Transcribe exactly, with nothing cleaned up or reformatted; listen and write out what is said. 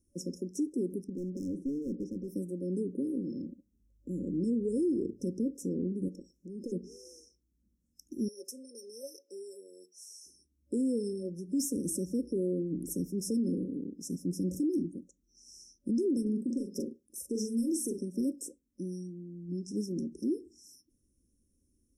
elles sont trop petites et que tu donnes pas l'enfant, et que ça peut faire se débander ou quoi, euh, euh, no way, totote, euh, obligatoire. Donc, euh, euh, tout le monde en est, et, euh, et euh, du coup, ça, ça fait que ça fonctionne, euh, ça fonctionne très bien, en fait. Et donc, dans mon couple actuel, ce qui est génial, c'est qu'en fait, euh, on utilise une appli,